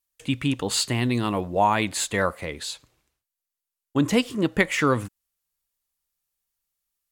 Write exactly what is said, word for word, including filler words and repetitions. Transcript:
fifty people standing on a wide staircase. When taking a picture of